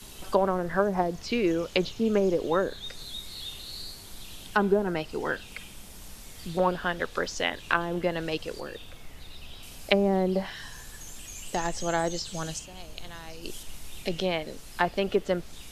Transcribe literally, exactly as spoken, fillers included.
going on in her head too, and she made it work. I'm gonna make it work. one hundred percent. I'm gonna make it work. And that's what I just want to say. And I, again, I think it's important